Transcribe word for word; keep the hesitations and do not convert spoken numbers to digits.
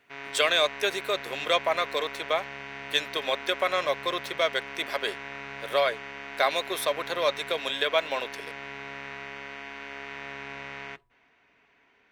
ଜଣେ ଅତ୍ୟଧିକ ଧୂମ୍ରପାନ କରୁଥିବା କିନ୍ତୁ ମଦ୍ୟପାନ ନ କରୁଥିବା ବ୍ୟକ୍ତି ଭାବେ ରୟ କାମକୁ ସବୁଠାରୁ ଅଧିକ ମୂଲ୍ୟବାନ ମଣୁଥିଲେ।